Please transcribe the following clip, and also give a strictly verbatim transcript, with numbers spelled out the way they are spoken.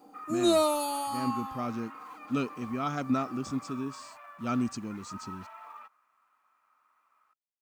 Man, no. Damn good project. Look, if y'all have not listened to this, y'all need to go listen to this.